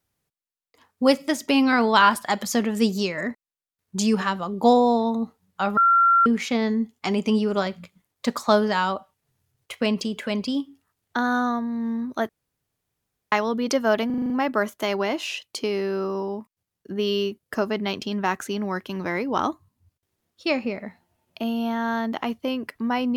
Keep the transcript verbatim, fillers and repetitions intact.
With this being our last episode of the year, do you have a goal, a resolution, anything you would like to close out twenty twenty? Um, let I will be devoting my birthday wish to the covid nineteen vaccine working very well. Hear, hear. And I think my new